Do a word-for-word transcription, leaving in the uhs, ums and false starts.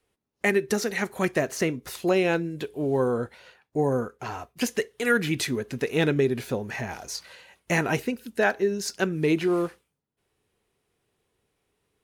and it doesn't have quite that same planned or or uh, just the energy to it that the animated film has. And I think that that is a major